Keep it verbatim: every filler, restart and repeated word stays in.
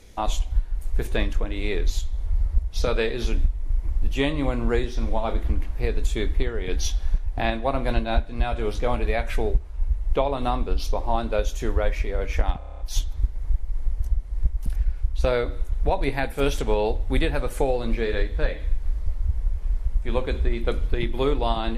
last fifteen, twenty years. So there is a genuine reason why we can compare the two periods. And what I'm going to now do is go into the actual dollar numbers behind those two ratio charts. So what we had, first of all, we did have a fall in G D P. If you look at the, the, the blue line